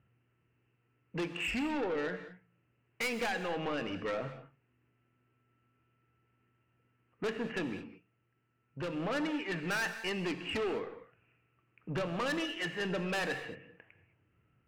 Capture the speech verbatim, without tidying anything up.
The Cure ain't got no money, bruh. Listen to me. The money is not in the cure. The money is in the medicine.